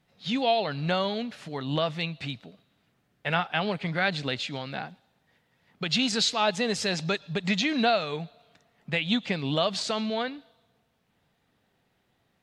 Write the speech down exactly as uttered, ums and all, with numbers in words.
You all are known for loving people. And I, I want to congratulate you on that. But Jesus slides in and says, but, but did you know that you can love someone